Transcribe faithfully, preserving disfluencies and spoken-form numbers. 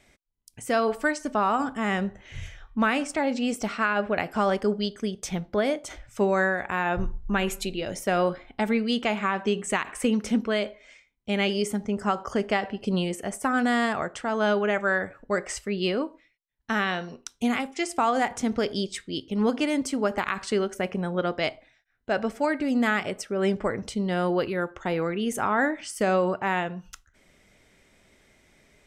So first of all, um, my strategy is to have what I call like a weekly template for um, my studio. So every week I have the exact same template, and I use something called ClickUp. You can use Asana or Trello, whatever works for you. Um, and I just follow that template each week, and we'll get into what that actually looks like in a little bit. But before doing that, it's really important to know what your priorities are. So um,